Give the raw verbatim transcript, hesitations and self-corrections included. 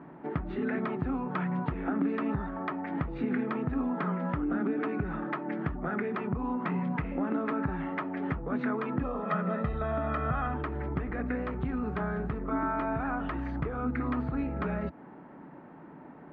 She like me too, I'm feeling her. She feel me too, my baby girl, my baby boo, one of a kind. What shall we do, my vanilla? Make her take you Zanzibar. Girl too sweet like